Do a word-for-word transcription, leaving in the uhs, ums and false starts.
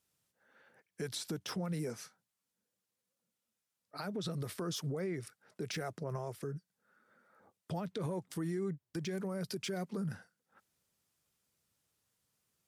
It's the twentieth. I was on the first wave, the chaplain offered. "Point the hook for you?" the general asked the chaplain.